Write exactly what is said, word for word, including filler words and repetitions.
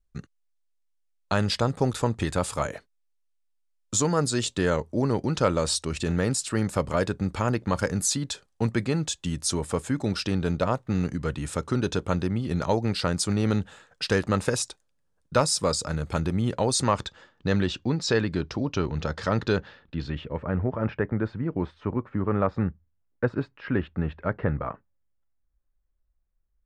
Ein Standpunkt von Peter Frey. So man sich der ohne Unterlass durch den Mainstream verbreiteten Panikmache entzieht und beginnt, die zur Verfügung stehenden Daten über die verkündete Pandemie in Augenschein zu nehmen, stellt man fest: Das, was eine Pandemie ausmacht, nämlich unzählige Tote und Erkrankte, die sich auf ein hochansteckendes Virus zurückführen lassen, es ist schlicht nicht erkennbar.